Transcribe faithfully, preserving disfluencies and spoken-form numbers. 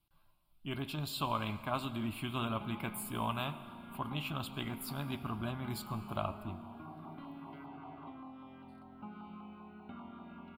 Il recensore, in caso di rifiuto dell'applicazione, fornisce una spiegazione dei problemi riscontrati.